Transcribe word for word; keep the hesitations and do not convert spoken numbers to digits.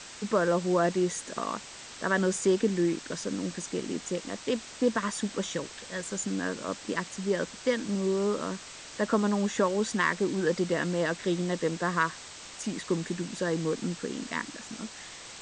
fodbold og hurtigst, og der var noget sækkeløb og sådan nogle forskellige ting, og det, det er bare super sjovt, altså sådan at, at blive aktiveret på den måde, og der kommer nogle sjove snakke ud af det der med at grine af dem, der har ti skumfiduser i munden på en gang og sådan noget.